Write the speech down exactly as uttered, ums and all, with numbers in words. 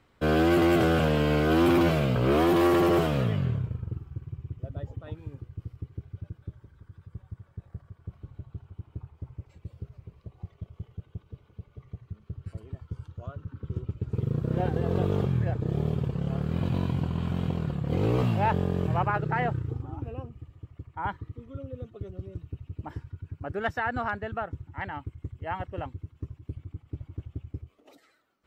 Mababago tayo. Ha? Gulong na lang pag gano'n. Ma madulas sa ano, handlebar. Ano? Iangat ko lang.